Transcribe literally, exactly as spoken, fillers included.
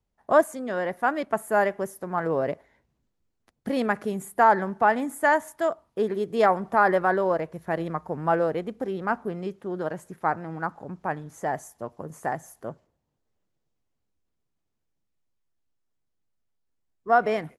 Oh Signore, fammi passare questo malore, prima che installi un palinsesto e gli dia un tale valore che fa rima con malore di prima, quindi tu dovresti farne una con palinsesto, con sesto. Va bene.